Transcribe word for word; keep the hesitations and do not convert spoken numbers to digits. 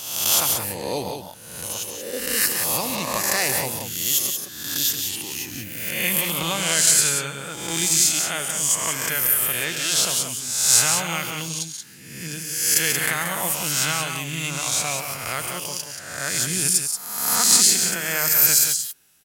Oh, al die partij van een van de belangrijkste politici uit ons parlementaire verleden is zelfs een zaal naar genoemd in de Tweede Kamer. Of een zaal die nu niet meer als zaal gebruikt wordt. Hij is nu het actiesecretariaat gevestigd.